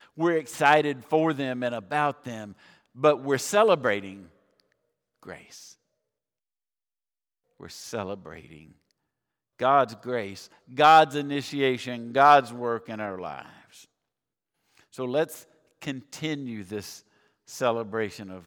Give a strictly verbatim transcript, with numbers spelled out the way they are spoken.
We're excited for them and about them, but we're celebrating grace. We're celebrating God's grace, God's initiation, God's work in our lives. So let's continue this celebration of